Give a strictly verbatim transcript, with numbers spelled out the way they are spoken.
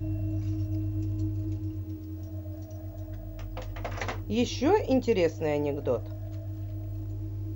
Еще интересный анекдот.